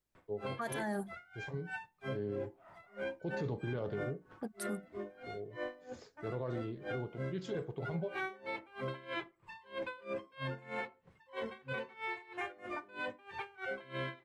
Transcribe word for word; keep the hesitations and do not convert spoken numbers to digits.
또 맞아요. 그 상, 그 코트도 빌려야 되고. 그쵸. 또 여러 가지, 그리고 또 일주일에 보통 한 번?